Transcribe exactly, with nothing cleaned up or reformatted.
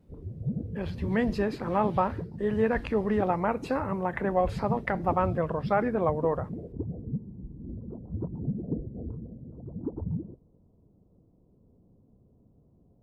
Els diumenges, a l'alba, ell era qui obria la marxa amb la creu alçada al capdavant del rosari de l'Aurora.